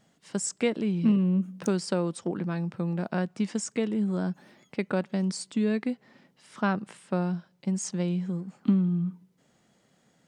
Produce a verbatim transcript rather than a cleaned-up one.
forskellige mm. på så utrolig mange punkter, og de forskelligheder kan godt være en styrke frem for en svaghed. Mm.